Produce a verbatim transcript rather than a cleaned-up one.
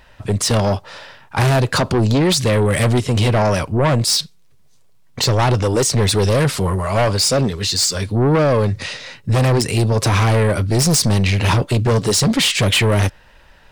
until I had a couple years there where everything hit all at once, which a lot of the listeners were there for, where all of a sudden it was just like, whoa. And then I was able to hire a business manager to help me build this infrastructure where I